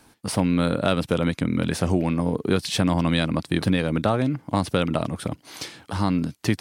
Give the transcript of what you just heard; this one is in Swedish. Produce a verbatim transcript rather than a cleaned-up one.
som även spelar mycket med Lisa Horn, och jag känner honom genom att vi turnerar med Darin, och han spelar med Darin också. Han tyckte